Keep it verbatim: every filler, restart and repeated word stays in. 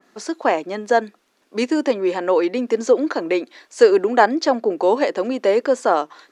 sức khỏe nhân dân. Bí thư Thành ủy Hà Nội Đinh Tiến Dũng khẳng định sự đúng đắn trong củng cố hệ thống y tế cơ sở